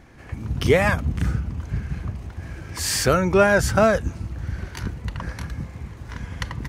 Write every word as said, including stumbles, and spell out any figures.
Gap, Sunglass Hut.